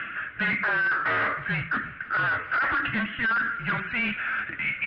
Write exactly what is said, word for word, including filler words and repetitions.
the, uh, uh, the uh, fabrication, you'll see